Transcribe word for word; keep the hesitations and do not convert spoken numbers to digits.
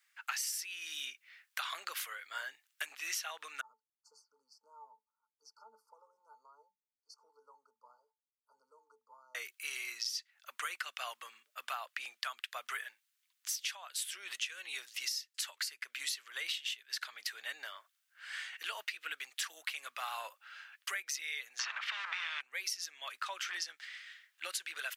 I see the hunger for it, man. And this album that I've just released now is kind of following that line. It's called The Long Goodbye. And The Long Goodbye is a breakup album about being dumped by Britain. It charts through the journey of this toxic, abusive relationship that's coming to an end now. A lot of people have been talking about Brexit and xenophobia and racism, multiculturalism. Lots of people have